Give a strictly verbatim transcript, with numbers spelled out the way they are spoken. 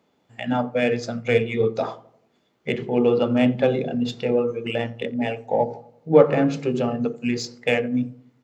Anaparism reliota. It follows a mentally unstable vigilante Malkov who attempts to join the police academy